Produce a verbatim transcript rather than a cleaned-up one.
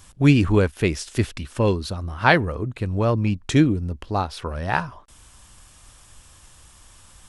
We who have faced fifty foes on the high road can well meet two in the Place Royale.